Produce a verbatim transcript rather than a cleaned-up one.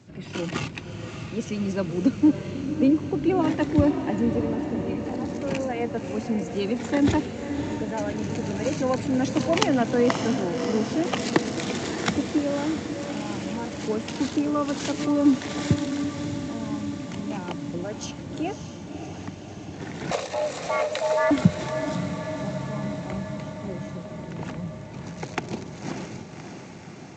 Пишу, если не забуду. Дыньку купила вот такую, один девяносто девять она стоила, этот восемьдесят девять центов. Сказала, не буду говорить, но в общем, на что помню, на то и скажу. Груши купила, морковь купила вот такую, яблочки.